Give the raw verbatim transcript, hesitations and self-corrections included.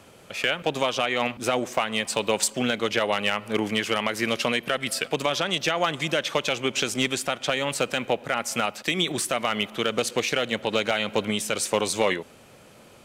się podważają zaufanie co do wspólnego działania również w ramach Zjednoczonej Prawicy. Podważanie działań widać chociażby przez niewystarczające tempo prac nad tymi ustawami, które bezpośrednio podlegają pod Ministerstwo Rozwoju.